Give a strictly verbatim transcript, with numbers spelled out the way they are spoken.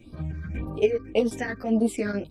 esta condición